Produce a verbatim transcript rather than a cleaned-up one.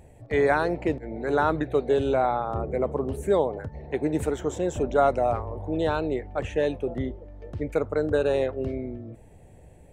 e anche nell'ambito della, della produzione, e quindi Frescosenso già da alcuni anni ha scelto di intraprendere un